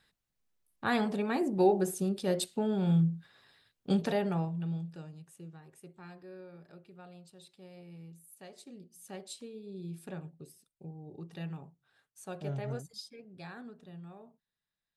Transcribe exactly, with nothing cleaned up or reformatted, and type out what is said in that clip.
Ah, é um trem mais bobo, assim, que é tipo um, um trenó na montanha que você vai, que você paga, é o equivalente, acho que é sete, li- sete francos o, o trenó. Só que até Aham. você chegar no trenó,